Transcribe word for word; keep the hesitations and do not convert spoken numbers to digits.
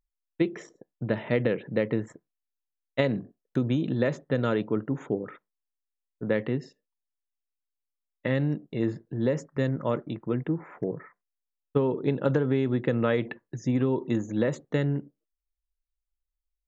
fix the header, that is n, to be less than or equal to four. That is n is less than or equal to four. So in other way we can write zero is less than